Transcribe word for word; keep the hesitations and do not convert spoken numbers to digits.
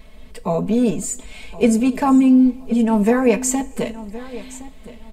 obese. It's becoming, you know, very accepted.